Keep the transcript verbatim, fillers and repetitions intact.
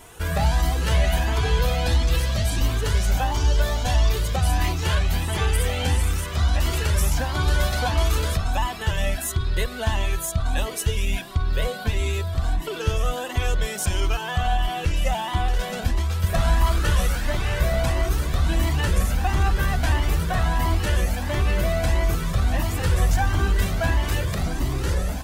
Dim lights, no sleep, fake babe, Lord help me survive. Five nights of begging, let's find my right. Five nights of begging, and it's a charming right.